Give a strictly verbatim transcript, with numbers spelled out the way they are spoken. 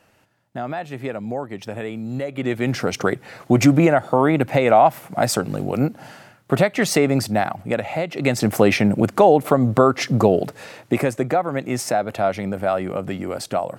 Now imagine if you had a mortgage that had a negative interest rate. Would you be in a hurry to pay it off? I certainly wouldn't. Protect your savings now. You got to hedge against inflation with gold from Birch Gold, because the government is sabotaging the value of the U S dollar.